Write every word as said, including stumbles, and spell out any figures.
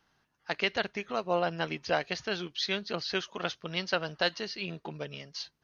Aquest article vol analitzar aquestes opcions i els seus corresponents avantatges i inconvenients.